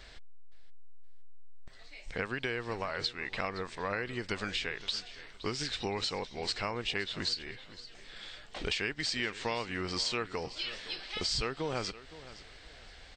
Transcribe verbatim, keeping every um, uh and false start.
Every day of our lives we encounter a variety of different shapes. Let's explore some of the most common shapes we see. The shape you see in front of you is a circle. A circle has a